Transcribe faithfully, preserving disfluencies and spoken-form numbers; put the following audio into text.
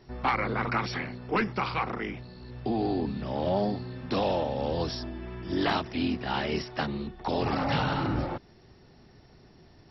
Para largarse. Cuenta, Harry. Uno, dos... La vida es tan corta.